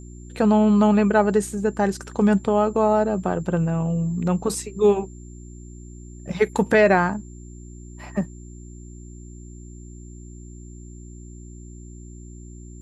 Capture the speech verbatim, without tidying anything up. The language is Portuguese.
Porque eu não, não lembrava desses detalhes que tu comentou agora, Bárbara. Não, não consigo recuperar.